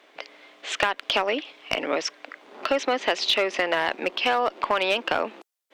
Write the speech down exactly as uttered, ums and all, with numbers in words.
Scott Kelly, and Roscosmos has chosen uh, Mikhail Kornienko.